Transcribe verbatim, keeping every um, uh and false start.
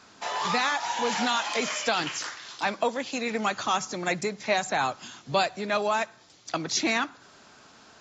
That was not a stunt. I'm overheated in my costume and I did pass out. But you know what? I'm a champ.